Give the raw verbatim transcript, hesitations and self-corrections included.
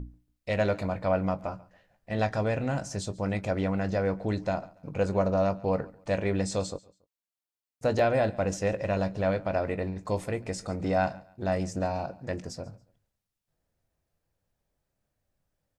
Era lo que marcaba el mapa. En la caverna se supone que había una llave oculta resguardada por terribles osos. Esta llave, al parecer, era la clave para abrir el cofre que escondía la isla del tesoro.